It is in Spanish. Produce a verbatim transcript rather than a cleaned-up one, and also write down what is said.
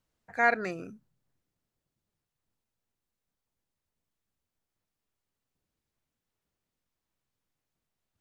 carne.